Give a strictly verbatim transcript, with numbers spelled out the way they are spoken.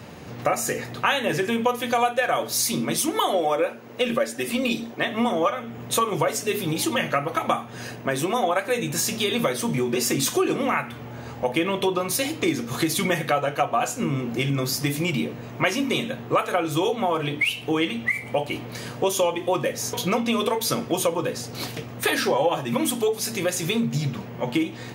Tá certo. Ah, Enéas, ele também pode ficar lateral. Sim, mas uma hora ele vai se definir, né? Uma hora só não vai se definir se o mercado acabar. Mas uma hora acredita-se que ele vai subir ou descer. Escolha um lado. Ok? Não estou dando certeza, porque se o mercado acabasse, ele não se definiria. Mas entenda, lateralizou, uma hora ele... Ou ele... Ok. Ou sobe ou desce. Não tem outra opção. Ou sobe ou desce. Fechou a ordem. Vamos supor que você tivesse vendido, ok?